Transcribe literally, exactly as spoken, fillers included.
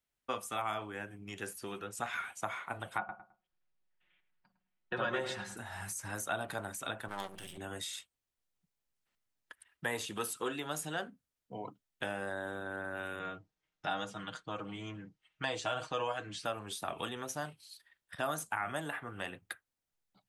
بصراحة أوي يعني النيلة السوداء، صح صح، عندك حق. طب طب ماشي، هس... هس... هسألك أنا هسألك أنا عن لا ماشي. ماشي بص، قول لي مثلا. قول. آه... تعال مثلا نختار مين. ماشي، تعال نختار واحد مش سهل ومش صعب. قول لي مثلا خمس أعمال لأحمد مالك.